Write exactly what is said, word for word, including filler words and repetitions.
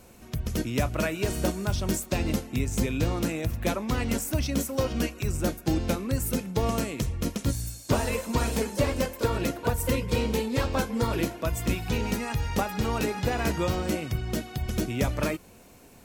Я проездом в нашем стане, есть зеленые в кармане, с очень сложной и запутанной судьбой. Парикмахер, дядя Толик, подстриги меня под нолик, подстриги меня под нолик, дорогой. Я про...